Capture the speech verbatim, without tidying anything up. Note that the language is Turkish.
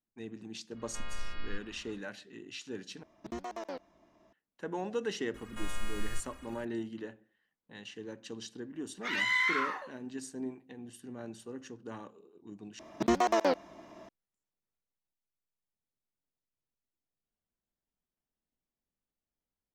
ne bileyim işte basit böyle şeyler, e, işler için. Tabii onda da şey yapabiliyorsun, böyle hesaplamayla ilgili e, şeyler çalıştırabiliyorsun ama buraya bence senin endüstri mühendisi olarak çok daha uygun düşünüyorum.